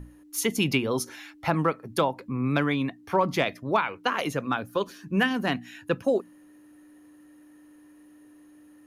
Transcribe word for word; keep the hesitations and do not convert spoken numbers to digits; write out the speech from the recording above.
City Deals Pembroke Dock Marine Project. Wow, that is a mouthful. Now then, the port...